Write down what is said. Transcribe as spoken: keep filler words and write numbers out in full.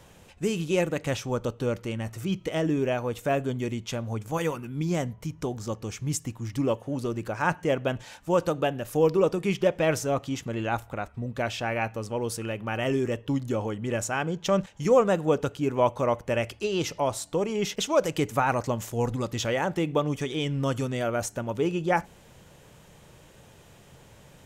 Végig érdekes volt a történet, vitt előre, hogy felgöngyörítsem, hogy vajon milyen titokzatos, misztikus dolog húzódik a háttérben. Voltak benne fordulatok is, de persze aki ismeri Lovecraft munkásságát, az valószínűleg már előre tudja, hogy mire számítson. Jól meg voltak írva a karakterek és a sztori is, és volt egy-két váratlan fordulat is a játékban, úgyhogy én nagyon élveztem a végigját.